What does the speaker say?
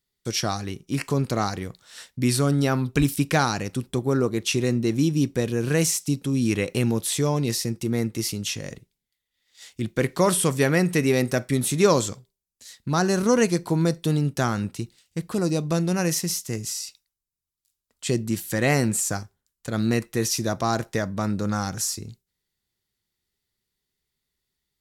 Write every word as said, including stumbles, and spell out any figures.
sociali. Il contrario, bisogna amplificare tutto quello che ci rende vivi per restituire emozioni e sentimenti sinceri. Il percorso ovviamente diventa più insidioso, ma l'errore che commettono in tanti è quello di abbandonare se stessi. C'è differenza tra mettersi da parte e abbandonarsi.